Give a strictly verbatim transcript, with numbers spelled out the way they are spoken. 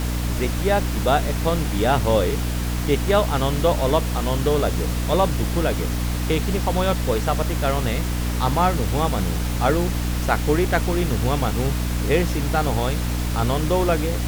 যেতিয়া কিবা এখন বিয়া হয় তেতিয়াও আনন্দ, অলপ আনন্দও লাগে, অলপ দুখো লাগে। সেইখিনি সময়ত পইচা-পাতি কাৰণে আমাৰ নোহোৱা মানুহ আৰু চাকৰি-তাকৰি নোহোৱা মানুহ, ঢেৰ চিন্তা নহয়, আনন্দও লাগে